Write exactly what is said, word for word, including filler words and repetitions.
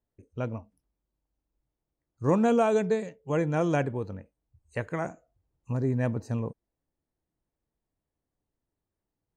లగ్నం. రెండు నెలలు ఆగంటే వాడి నెలలు దాటిపోతున్నాయి. ఎక్కడ మరి ఈ నేపథ్యంలో